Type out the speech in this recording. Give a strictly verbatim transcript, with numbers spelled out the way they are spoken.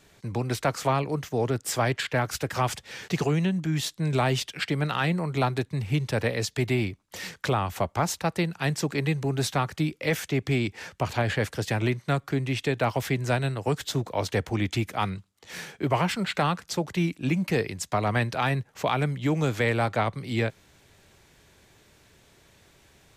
Bundestagswahl und wurde zweitstärkste Kraft. Die Grünen büßten leicht Stimmen ein und landeten hinter der S P D. Klar verpasst hat den Einzug in den Bundestag die F D P. Parteichef Christian Lindner kündigte daraufhin seinen Rückzug aus der Politik an. Überraschend stark zog die Linke ins Parlament ein. Vor allem junge Wähler gaben ihr